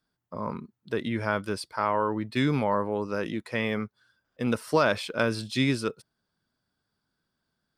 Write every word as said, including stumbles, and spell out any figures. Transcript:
um, that you have this power. We do marvel that you came in the flesh as Jesus.